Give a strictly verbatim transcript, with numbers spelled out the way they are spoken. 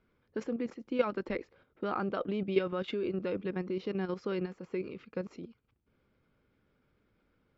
The simplicity of the text will undoubtedly be a virtue in the implementation and also in assessing efficacy.